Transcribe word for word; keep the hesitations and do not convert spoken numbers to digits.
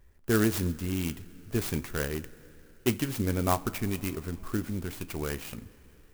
There is indeed this in trade. It gives men an opportunity of improving their situation.